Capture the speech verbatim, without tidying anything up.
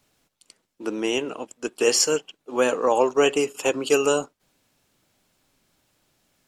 The men of the desert were already familiar.